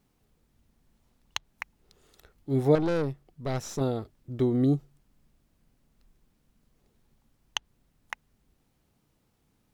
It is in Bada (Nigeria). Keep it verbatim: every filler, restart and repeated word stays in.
Nvɔlɛ basa domi.